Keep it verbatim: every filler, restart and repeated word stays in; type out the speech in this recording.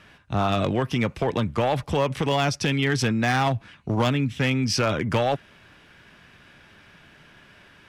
uh, working at Portland Golf Club for the last ten years, and now running things uh, golf.